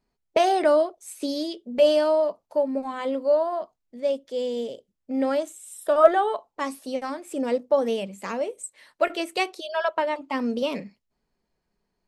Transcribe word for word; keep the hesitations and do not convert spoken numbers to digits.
pero sí veo como algo de que no es solo pasión, sino el poder, ¿sabes? Porque es que aquí no lo pagan tan bien.